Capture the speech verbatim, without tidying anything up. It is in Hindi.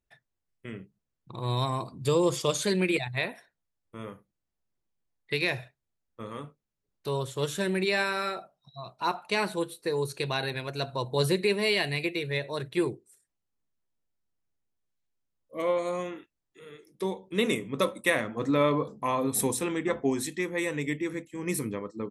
हम्म। अ, जो सोशल मीडिया है, हाँ। ठीक है। हाँ हाँ। तो सोशल मीडिया, अ, आप क्या सोचते हो उसके बारे में? मतलब पॉजिटिव है या नेगेटिव है, और क्यों? अम, तो नहीं नहीं, मतलब क्या है, मतलब सोशल मीडिया पॉजिटिव है या नेगेटिव है, क्यों, नहीं समझा मतलब।